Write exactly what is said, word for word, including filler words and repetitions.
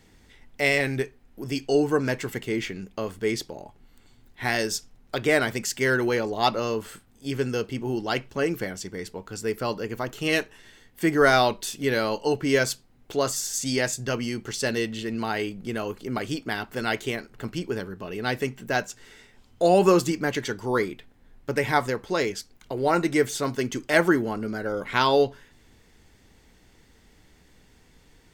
And the over-metrification of baseball has, again, I think scared away a lot of even the people who like playing fantasy baseball, because they felt like if I can't figure out, you know, O P S plus C S W percentage in my, you know, in my heat map, then I can't compete with everybody. And I think that that's, all those deep metrics are great, but they have their place. I wanted to give something to everyone, no matter how